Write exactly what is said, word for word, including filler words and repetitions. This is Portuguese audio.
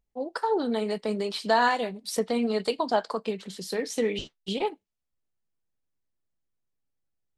Um caso, né, independente da área. Você tem tem contato com aquele professor de cirurgia?